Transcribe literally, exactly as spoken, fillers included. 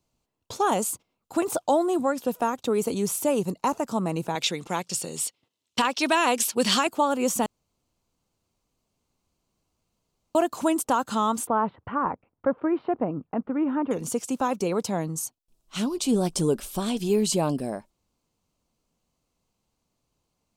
Plus, Quince only works with factories that use safe and ethical manufacturing practices. Pack your bags with high-quality essentials. Go to quince.com slash pack for free shipping and three sixty-five day returns. How would you like to look five years younger?